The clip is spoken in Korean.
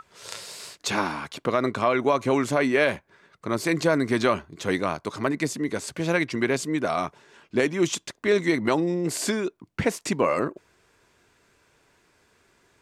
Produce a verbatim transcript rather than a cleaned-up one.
자, 깊어가는 가을과 겨울 사이에 그런 센치하는 계절 저희가 또 가만히 있겠습니까? 스페셜하게 준비를 했습니다. 라디오쇼 특별기획 명스 페스티벌.